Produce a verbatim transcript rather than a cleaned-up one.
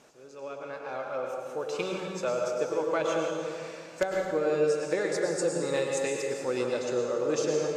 So this is eleven out of fourteen, so it's a difficult question. Fabric was very expensive in the United States before the Industrial Revolution.